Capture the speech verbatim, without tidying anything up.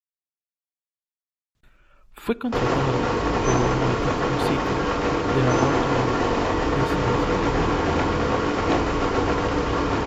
Fue contratado por el Medical City de la Northern District.